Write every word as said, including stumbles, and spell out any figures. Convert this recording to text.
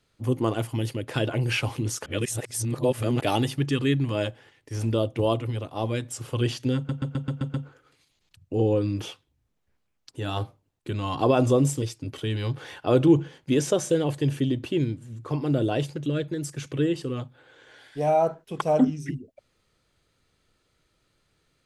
wird man einfach manchmal kalt angeschaut. Und das kann ehrlich sagen, die sind drauf, wir gar nicht mit dir reden, weil die sind da dort, um ihre Arbeit zu verrichten. Ne? Und ja, genau. Aber ansonsten nicht ein Premium. Aber du, wie ist das denn auf den Philippinen? Kommt man da leicht mit Leuten ins Gespräch oder? Ja, total easy.